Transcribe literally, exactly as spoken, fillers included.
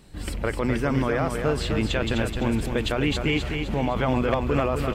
Preconizăm noi astăzi și din ceea ce ne spun specialiștii, vom avea undeva până la sfârșit